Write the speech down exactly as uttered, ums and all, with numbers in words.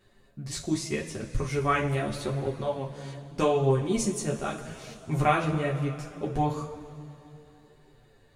Дискусія – це проживання ось цього одного довгого місяця, так? Враження від обох